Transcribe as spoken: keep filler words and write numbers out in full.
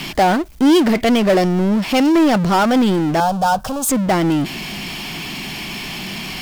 ಈ ಘಟನೆಗಳನ್ನು ಹೆಮ್ಮೆಯ ಭಾವನೆಯಿಂದ ದಾಖಲಿಸಿದ್ದಾನೆ.